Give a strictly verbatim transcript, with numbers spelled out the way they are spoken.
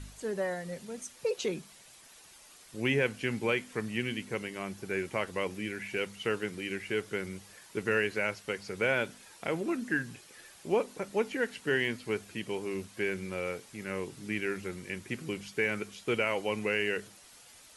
Through there, and it was peachy. We have Jim Blake from Unity coming on today to talk about leadership, servant leadership, and the various aspects of that. I wondered, what what's your experience with people who've been, uh, you know, leaders and, and people who've stand stood out one way or